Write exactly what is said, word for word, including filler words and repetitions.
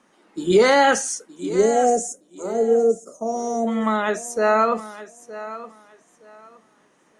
Yes, yes, I will calm myself.